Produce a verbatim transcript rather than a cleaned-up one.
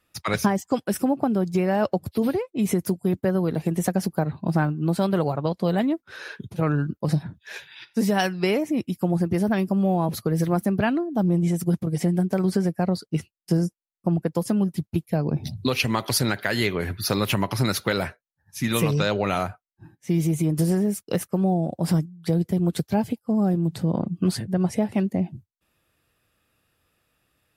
parece? Ah, es, como, es como cuando llega octubre y dices tú, ¿qué pedo, güey? La gente saca su carro. O sea, no sé dónde lo guardó todo el año, pero, o sea, entonces ya ves y, y como se empieza también como a oscurecer más temprano, también dices, güey, ¿por qué se ven tantas luces de carros? Y entonces como que todo se multiplica, güey. Los chamacos en la calle, güey. O sea, los chamacos en la escuela. Sí, lo sí. noté de volada. Sí, sí, sí. Entonces es, es como, o sea, ya ahorita hay mucho tráfico, hay mucho, no sé, demasiada gente.